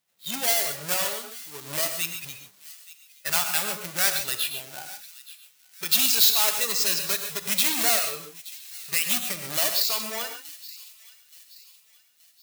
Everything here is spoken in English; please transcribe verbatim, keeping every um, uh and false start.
You all are known for loving people. And I, I want to congratulate you on that. But Jesus slides in and says, but, but did you know that you can love someone